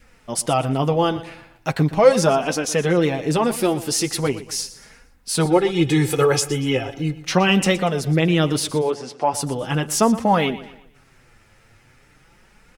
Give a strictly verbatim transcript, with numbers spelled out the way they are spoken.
I'll start another one. A composer, as I said earlier, is on a film for six weeks. So what do you do for the rest of the year? You try and take on as many other scores as possible. And at some point,